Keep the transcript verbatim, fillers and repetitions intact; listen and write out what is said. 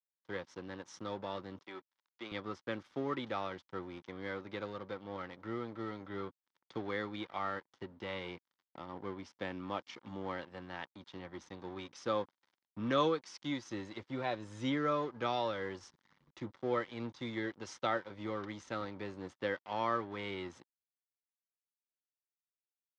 thrifts, and then it snowballed into being able to spend forty dollars per week, and we were able to get a little bit more, and it grew and grew and grew to where we are today, uh, where we spend much more than that each and every single week. So no excuses. If you have zero dollars to pour into your the start of your reselling business, there are ways